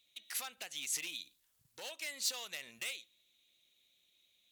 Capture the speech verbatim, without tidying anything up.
ファンタジースリー冒険少年レイ。